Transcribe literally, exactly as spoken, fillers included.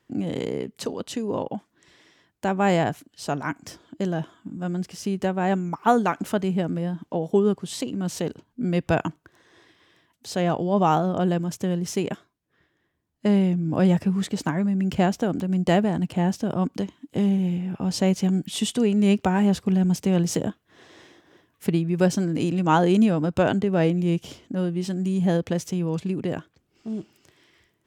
øh, toogtyve år, der var jeg så langt, eller hvad man skal sige, der var jeg meget langt fra det her med overhovedet at kunne se mig selv med børn. Så jeg overvejede at lade mig sterilisere. Øhm, og jeg kan huske at snakke med min kæreste om det, min daværende kæreste om det, øh, og sagde til ham, synes du egentlig ikke bare, at jeg skulle lade mig sterilisere? Fordi vi var sådan egentlig meget enige om, at børn, det var egentlig ikke noget, vi sådan lige havde plads til i vores liv der. Mm.